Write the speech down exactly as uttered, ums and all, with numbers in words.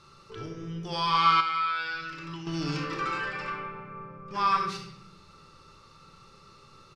东关路往